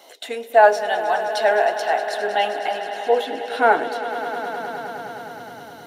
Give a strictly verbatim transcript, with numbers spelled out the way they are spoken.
The two thousand one terror attacks remain an important part